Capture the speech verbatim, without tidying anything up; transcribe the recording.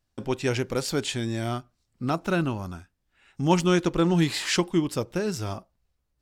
potiaže presvedčenia natrénované. Možno je to pre mnohých šokujúca téza,